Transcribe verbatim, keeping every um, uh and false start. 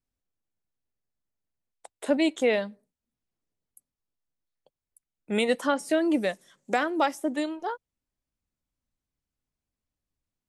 Tabii ki. Meditasyon gibi. Ben başladığımda